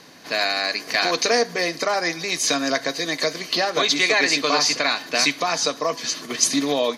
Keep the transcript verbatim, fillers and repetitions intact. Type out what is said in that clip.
Riccardo. Potrebbe entrare in lizza nella catena Cadrichiada. Puoi spiegare di cosa si, passa, si tratta? Si passa proprio su questi luoghi.